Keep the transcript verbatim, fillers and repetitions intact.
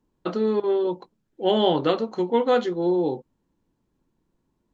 나도, 어, 나도 그걸 가지고